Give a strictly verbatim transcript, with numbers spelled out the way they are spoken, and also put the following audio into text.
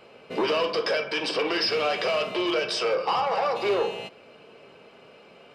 Without the captain's permission, I can't do that, sir. I'll help you.